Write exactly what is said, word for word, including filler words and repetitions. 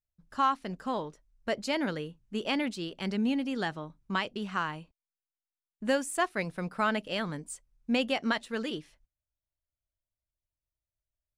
cough and cold, but generally, the energy and immunity level might be high. Those suffering from chronic ailments may get much relief.